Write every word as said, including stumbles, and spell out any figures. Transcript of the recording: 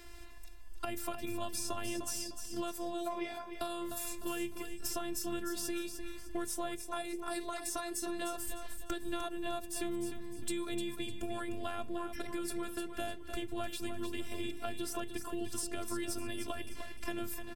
I fucking love science level oh, yeah. of like science literacy, where it's like I, I like science enough, but not enough to do any of the boring lab work that goes with it that people actually really hate. I just like the cool discoveries and the like kind of